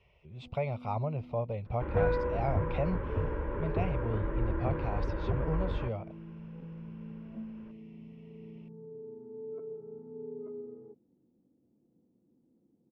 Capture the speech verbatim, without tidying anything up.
springer rammerne for, hvad en podcast er og kan, men derimod en podcast, som undersøger